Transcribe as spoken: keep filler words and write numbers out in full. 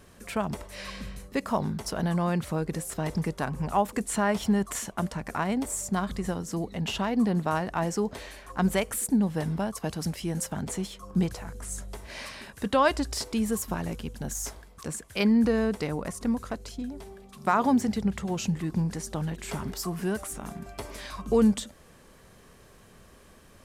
Trump. Willkommen zu einer neuen Folge des Zweiten Gedanken. Aufgezeichnet am Tag eins nach dieser so entscheidenden Wahl, also am sechsten November zweitausendvierundzwanzig mittags. Bedeutet dieses Wahlergebnis das Ende der U S-Demokratie? Warum sind die notorischen Lügen des Donald Trump so wirksam? Und